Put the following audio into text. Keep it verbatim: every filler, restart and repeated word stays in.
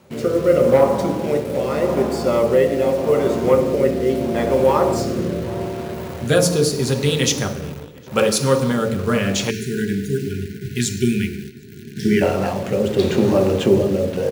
Turbine, a Mark two point five. Its uh, rated output is one point eight megawatts. Vestas is a Danish company, but its North American branch, headquartered in Portland, is booming. We are now close to two hundred, two hundred